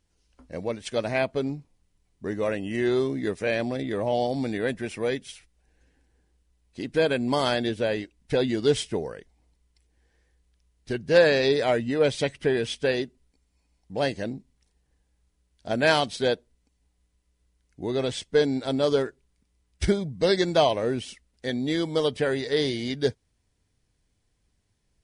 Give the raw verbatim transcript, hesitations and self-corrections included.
and what is going to happen regarding you, your family, your home, and your interest rates. Keep that in mind as I tell you this story. Today, our U S Secretary of State, Blinken, announced that we're going to spend another two billion dollars in new military aid